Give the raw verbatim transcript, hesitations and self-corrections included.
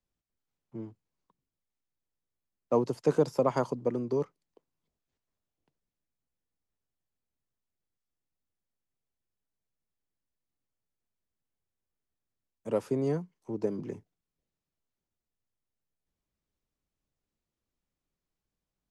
مم. لو تفتكر صلاح ياخد بالون دور. رافينيا وديمبلي.